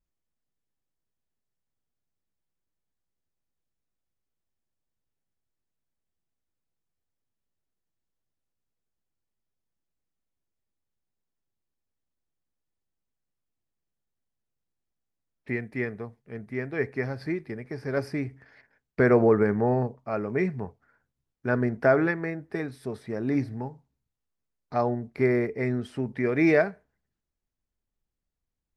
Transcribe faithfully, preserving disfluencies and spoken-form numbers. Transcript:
Sí, entiendo, entiendo, y es que es así, tiene que ser así, pero volvemos a lo mismo. Lamentablemente el socialismo, aunque en su teoría